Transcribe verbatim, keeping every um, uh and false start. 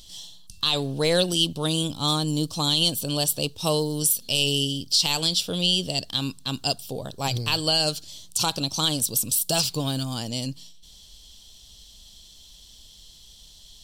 I rarely bring on new clients unless they pose a challenge for me that I'm I'm up for. Like, mm-hmm. I love talking to clients with some stuff going on. And